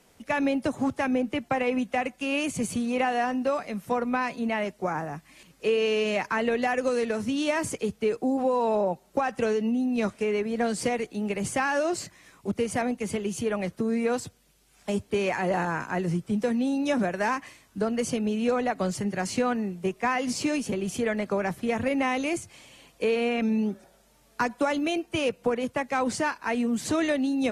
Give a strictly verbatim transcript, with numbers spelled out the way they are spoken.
Justamente para evitar que se siguiera dando en forma inadecuada. Eh, a lo largo de los días este, hubo cuatro niños que debieron ser ingresados. Ustedes saben que se le hicieron estudios este, a, la, a los distintos niños, ¿verdad?, donde se midió la concentración de calcio y se le hicieron ecografías renales. Eh, actualmente, por esta causa, hay un solo niño